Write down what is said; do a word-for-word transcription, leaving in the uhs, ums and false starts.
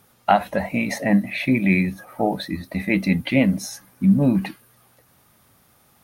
After his and Shelley's forces defeated Jin's, he moved.